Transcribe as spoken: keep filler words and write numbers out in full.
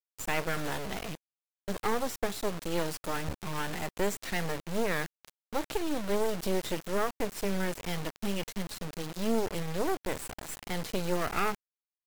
Cyber Monday. With all the special deals going on at this time of year, what can you really do to draw consumers into paying attention to you and your business and to your offer?